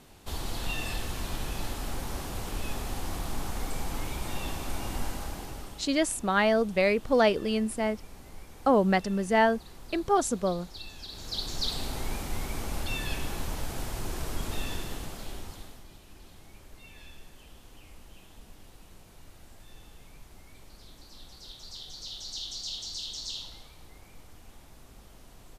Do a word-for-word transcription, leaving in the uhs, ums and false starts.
She just smiled very politely and said, "Oh, mademoiselle, impossible."